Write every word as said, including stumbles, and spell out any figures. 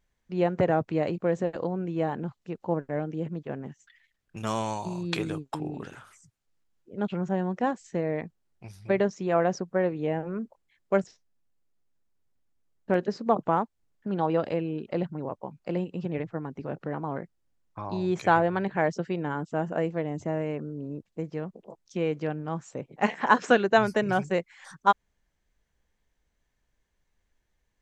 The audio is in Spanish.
día en terapia y por ese un día nos que- cobraron diez millones. No, qué Y, y locura. nosotros no sabíamos qué hacer, Ujú. pero sí, ahora súper bien. Por suerte su papá, mi novio, él, él es muy guapo. Él es ingeniero informático, es programador. Oh, Y qué sabe genial. manejar sus finanzas, a diferencia de mí, de yo, que yo no sé, absolutamente no sé.